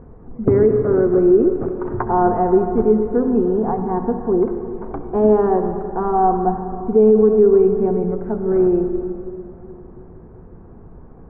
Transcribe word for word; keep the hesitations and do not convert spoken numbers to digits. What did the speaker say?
very early, um, at least it is for me. I'm half asleep. And um, today we're doing Family and Recovery